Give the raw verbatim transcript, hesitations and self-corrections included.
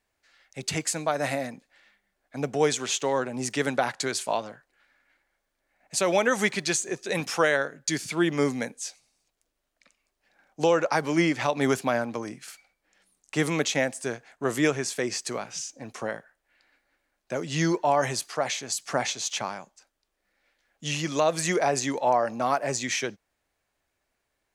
He takes him by the hand, and the boy's restored, and he's given back to his father. And so I wonder if we could just, in prayer, do three movements. Lord, I believe, help me with my unbelief. Give him a chance to reveal his face to us in prayer. That you are his precious, precious child. He loves you as you are, not as you should.